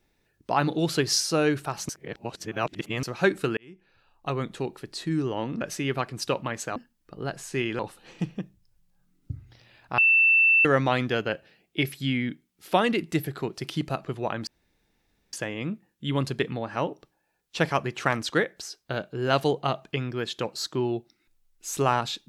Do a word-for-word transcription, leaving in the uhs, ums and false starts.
But I'm also so fascinated what it is. So hopefully I won't talk for too long. Let's see if I can stop myself. But let's see. A reminder that if you find it difficult to keep up with what I'm saying, you want a bit more help, check out the transcripts at level up english dot school slash